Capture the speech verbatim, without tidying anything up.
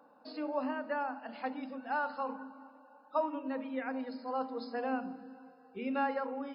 يفسر هذا الحديث الآخر قول النبي عليه الصلاة والسلام فيما يروي